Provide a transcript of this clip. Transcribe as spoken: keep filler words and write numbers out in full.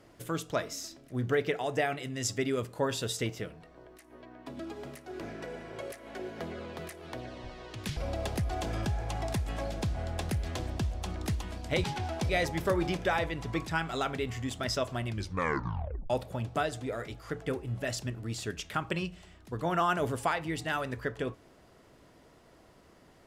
First place. We break it all down in this video, of course, so stay tuned. Hey guys, before we deep dive into big time, allow me to introduce myself. My name is Matt. Altcoin Buzz. We are a crypto investment research company. We're going on over five years now in the crypto